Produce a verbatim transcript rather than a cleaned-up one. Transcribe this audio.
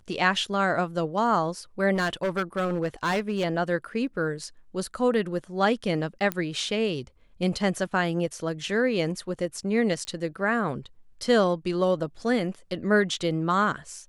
The ashlar of the walls, where not overgrown with ivy and other creepers, was coated with lichen of every shade, intensifying its luxuriance with its nearness to the ground, till, below the plinth, it merged in moss.